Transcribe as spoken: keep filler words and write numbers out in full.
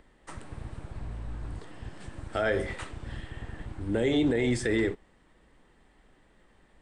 हाय, नई नई सही